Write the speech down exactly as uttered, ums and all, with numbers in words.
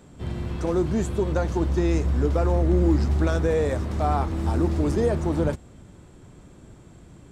Quand le bus tourne d'un côté, le ballon rouge plein d'air part à l'opposé à cause de la